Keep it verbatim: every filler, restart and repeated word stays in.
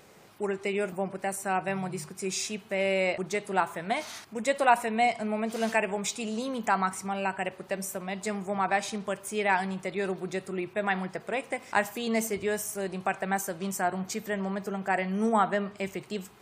Ulterior vom putea să avem o discuție și pe bugetul A F M. Bugetul A F M, în momentul în care vom ști limita maximală la care putem să mergem, vom avea și împărțirea în interiorul bugetului pe mai multe proiecte. Ar fi neserios din partea mea să vin să arunc cifre în momentul în care nu avem efectiv